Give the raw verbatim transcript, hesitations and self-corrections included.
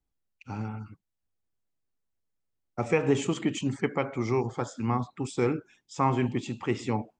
Ah. À faire des choses que tu ne fais pas toujours facilement tout seul, sans une petite pression.